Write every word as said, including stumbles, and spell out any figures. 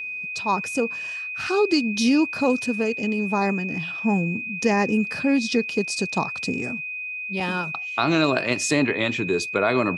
talk. So how did you cultivate an environment at home that encouraged your kids to talk to you? Yeah. I'm going to let Sandra answer this, but I want to